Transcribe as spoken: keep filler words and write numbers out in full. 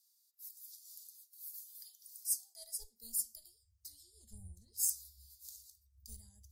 Okay, so there is a basically three rules. There are